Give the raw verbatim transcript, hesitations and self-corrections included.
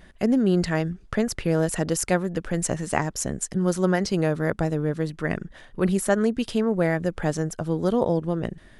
In the meantime, Prince Peerless had discovered the princess's absence and was lamenting over it by the river's brim when he suddenly became aware of the presence of a little old woman.